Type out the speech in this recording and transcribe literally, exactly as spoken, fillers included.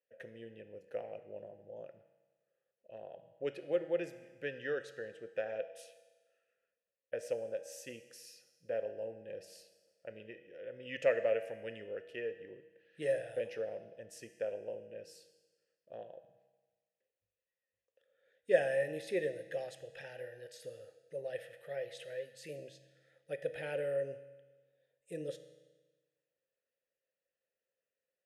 communion with God one-on-one. Um, what, what, what has been your experience with that as someone that seeks that aloneness? I mean, I mean, you talk about it from when you were a kid. You would yeah. venture out and seek that aloneness. Um, yeah, and you see it in the gospel pattern. It's the, the life of Christ, right? It seems like the pattern in the